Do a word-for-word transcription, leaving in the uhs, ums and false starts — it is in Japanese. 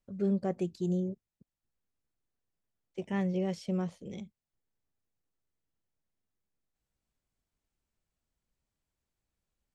文化的にって感じがしますね。